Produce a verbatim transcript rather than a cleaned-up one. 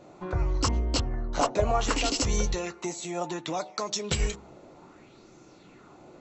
Rappelle-moi, je t'invite, t'es sûr de toi quand tu me dis.